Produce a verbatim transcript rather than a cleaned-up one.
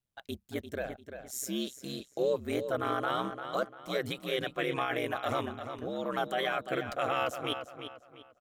इत्यत्र C E ओ वेतनानाम् अत्यधिकेन परिमाणेन अहं पूर्णतया क्रुद्धः अस्मि।